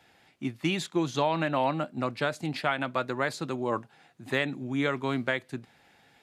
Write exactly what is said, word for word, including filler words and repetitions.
If this goes on and on, not just in China, but the rest of the world, then we are going back to